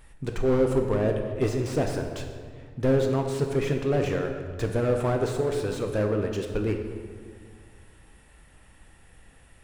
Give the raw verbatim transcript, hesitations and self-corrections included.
The toil for bread is incessant. There is not sufficient leisure to verify the sources of their religious belief.